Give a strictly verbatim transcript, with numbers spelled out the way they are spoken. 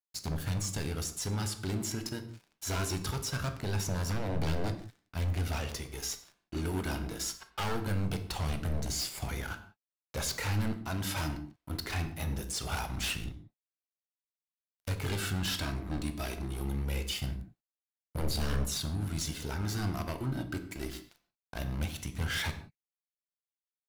aus dem Fenster ihres Zimmers blinzelte, sah sie trotz herabgelassener Sonnenblende ein gewaltiges, loderndes, augenbetäubendes Feuer, das keinen Anfang und kein Ende zu haben schien. Ergriffen standen die beiden jungen Mädchen und sahen zu, wie sich langsam, aber unerbittlich ein mächtiger Schatten